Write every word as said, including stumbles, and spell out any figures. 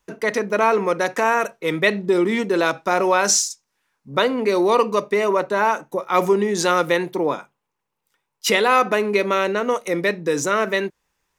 cathédrale mo Dakar e mbedde rue de la Paroisse bange worgo pewata ko avenue Jean vingt-trois cela bange ma nano e mbedde Jean vingt-trois